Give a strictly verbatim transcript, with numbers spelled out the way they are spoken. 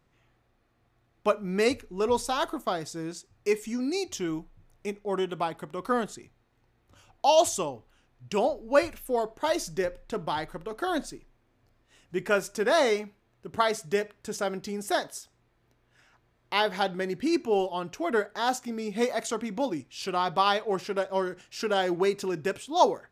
But make little sacrifices if you need to in order to buy cryptocurrency. Also, don't wait for a price dip to buy cryptocurrency, because today the price dipped to seventeen cents. I've had many people on Twitter asking me, hey, X R P Bully, should I buy or should I or should I wait till it dips lower?